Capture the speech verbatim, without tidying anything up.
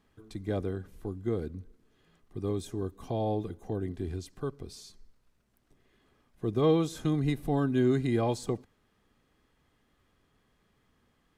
together for good for those who are called according to his purpose. For those whom he foreknew, he also